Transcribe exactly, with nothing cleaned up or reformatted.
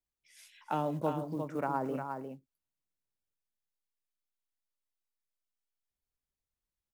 Ah, un po' più culturali.